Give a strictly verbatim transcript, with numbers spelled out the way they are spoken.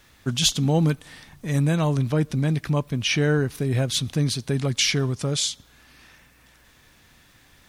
for just a moment, and then I'll invite the men to come up and share if they have some things that they'd like to share with us.